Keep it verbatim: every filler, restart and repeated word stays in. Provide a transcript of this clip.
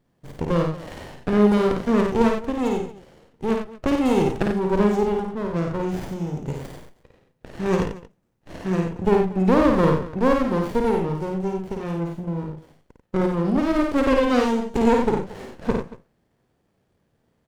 まあ、あの、はい、やっぱり、やっぱり、あの、ブラジルの方が美味しいです。はい。はい。で、量も、量も種類も全然違います。もう、あの、もう食べれないっていう。